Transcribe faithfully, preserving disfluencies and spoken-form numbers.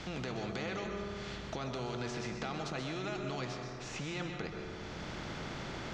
de bombero, cuando necesitamos ayuda, no es siempre.